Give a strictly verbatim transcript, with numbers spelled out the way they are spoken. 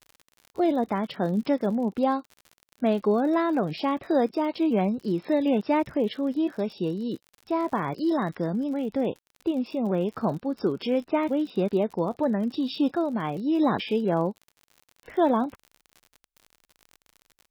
为了达成这个目标，美国拉拢沙特加支援以色列加退出伊核协议，加把伊朗革命卫队定性为恐怖组织，加威胁别国不能继续购买伊朗石油。特朗普